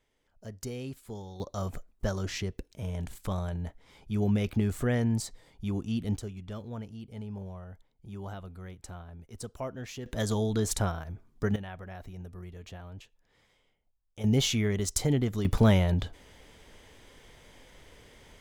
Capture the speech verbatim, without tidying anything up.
A day full of fellowship and fun. You will make new friends. You will eat until you don't want to eat anymore. You will have a great time. It's a partnership as old as time. Brendan Abernathy and the Burrito Challenge. And this year it is tentatively planned